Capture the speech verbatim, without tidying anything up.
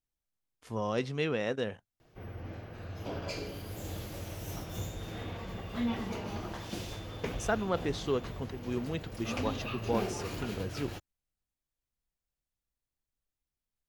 Floyd Mayweather. Sabe uma pessoa que contribuiu muito pro esporte do boxe aqui no Brasil?